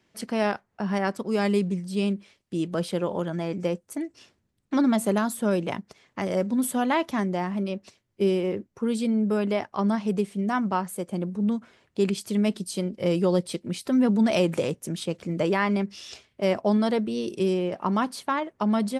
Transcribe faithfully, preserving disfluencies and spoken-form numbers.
Gerçek haya hayata uyarlayabileceğin bir başarı oranı elde ettin. Bunu mesela söyle. Eee, bunu söylerken de, hani, eee, projenin böyle ana hedefinden bahset. Hani, bunu geliştirmek için, eee, yola çıkmıştım ve bunu elde ettim şeklinde. Yani, eee, onlara bir, eee, amaç ver. Amacı